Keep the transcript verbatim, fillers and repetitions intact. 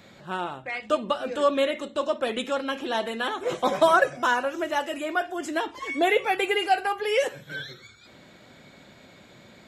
हाँ तो तो मेरे कुत्तों को पेडिक्योर ना खिला देना और पार्लर में जाकर ये मत पूछना मेरी पेडिग्री कर दो प्लीज।